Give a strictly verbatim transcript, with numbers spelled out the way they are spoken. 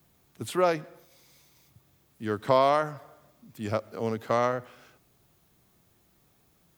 That's right. Your car, if you own a car,